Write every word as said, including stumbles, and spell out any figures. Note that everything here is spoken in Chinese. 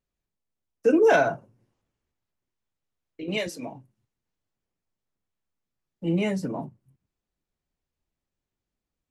真的？你念什么？你念什么？